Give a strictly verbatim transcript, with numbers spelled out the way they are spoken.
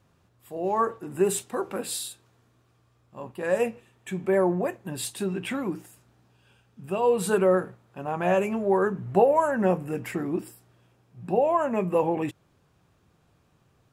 for this purpose, okay, to bear witness to the truth. Those that are, and I'm adding a word, born of the truth, born of the Holy Spirit,